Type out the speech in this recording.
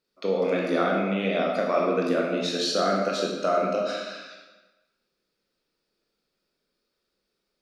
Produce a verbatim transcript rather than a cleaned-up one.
negli anni, a cavallo degli anni sessanta settanta,